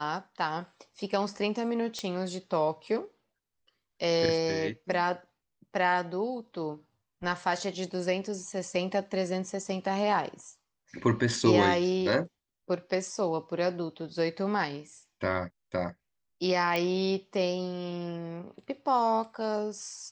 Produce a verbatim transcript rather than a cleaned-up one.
tá? Fica uns trinta minutinhos de Tóquio. É, Perfeito. para para adulto, na faixa de duzentos e sessenta a trezentos e sessenta reais. Por E pessoa, aí, né? por pessoa, por adulto, dezoito mais. Tá, tá. E aí tem pipocas,